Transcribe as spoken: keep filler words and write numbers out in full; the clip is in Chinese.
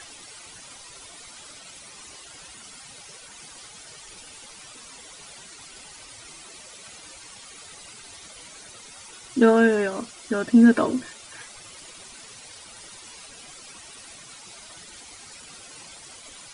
有有有有听得懂。